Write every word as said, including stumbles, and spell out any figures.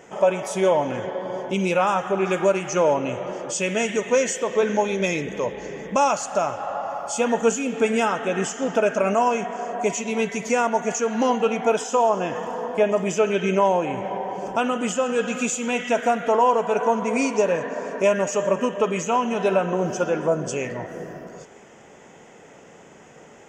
Apparizione, i miracoli, le guarigioni, se è meglio questo o quel movimento. Basta, siamo così impegnati a discutere tra noi che ci dimentichiamo che c'è un mondo di persone che hanno bisogno di noi, hanno bisogno di chi si mette accanto loro per condividere e hanno soprattutto bisogno dell'annuncio del Vangelo.